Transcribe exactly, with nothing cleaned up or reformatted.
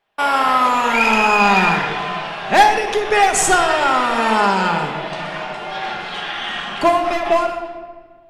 Eric Bessa comemora.